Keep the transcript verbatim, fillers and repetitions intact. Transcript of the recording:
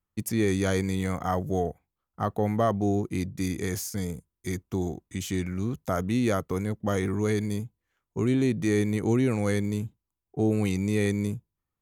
ní ti ẹ̀yà ènìyàn, àwọ̀, àkọ̀ǹbábo, èdè, ẹ̀sìn, ètò ìṣèlú tàbí ìyàtọ̀ nípa èrò ẹni, orílẹ̀-èdè ẹni, orírun ẹni, ohun ìní ẹni.